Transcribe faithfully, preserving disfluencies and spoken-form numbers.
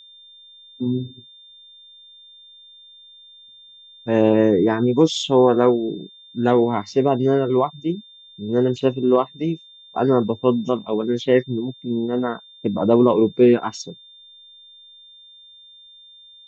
مم. آه يعني بص، هو لو لو هحسبها ان انا لوحدي، ان انا مسافر لوحدي، انا بفضل او انا شايف ان ممكن ان انا تبقى دولة أوروبية احسن.